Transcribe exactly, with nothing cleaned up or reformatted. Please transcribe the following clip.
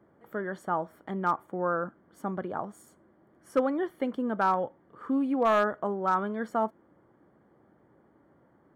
for yourself and not for somebody else. So when you're thinking about who you are allowing yourself